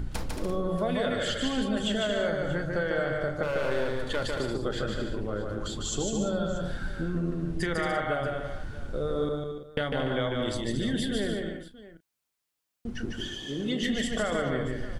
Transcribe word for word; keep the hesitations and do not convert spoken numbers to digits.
Валера, што азначае гэтая такая, часта у Лукашэнкі бывае двухсусоўная тырада? Я, маўляў, не змяніўся. Іншымі справамі